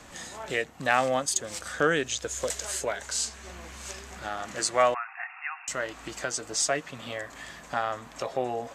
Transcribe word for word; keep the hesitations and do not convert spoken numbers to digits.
It now wants to encourage the foot to flex um, as well. Right, because of the siping here, um, the whole